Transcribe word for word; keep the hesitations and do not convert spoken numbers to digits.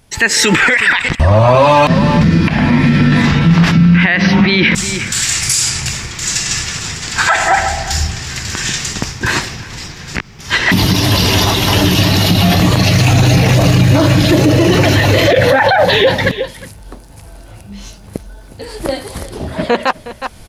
That's super. Oh. Happy.